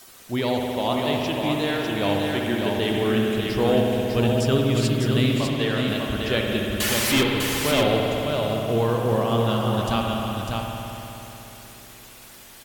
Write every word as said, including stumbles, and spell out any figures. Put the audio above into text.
We all thought they should be there, we all figured that they were in control, but until you see your name up there in that projected field of twelve, or, or on the, on the top